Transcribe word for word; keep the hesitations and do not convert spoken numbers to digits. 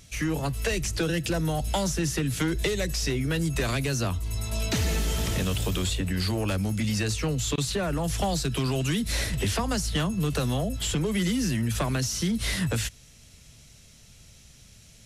sur un texte réclamant un cessez-le-feu et l'accès humanitaire à Gaza. Et notre dossier du jour, la mobilisation sociale en France est aujourd'hui. Les pharmaciens, notamment, se mobilisent. Une pharmacie